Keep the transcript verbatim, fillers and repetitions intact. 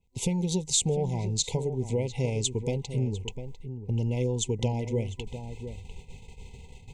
The fingers of the small hands, covered with red hairs, were bent inward, and the nails were dyed red.